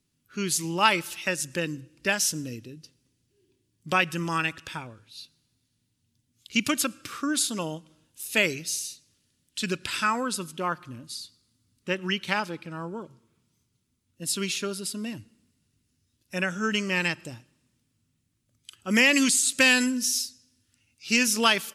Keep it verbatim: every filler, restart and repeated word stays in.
whose life has been decimated by demonic powers. He puts a personal face to the powers of darkness that wreak havoc in our world. And so he shows us a man, and a hurting man at that. A man who spends his life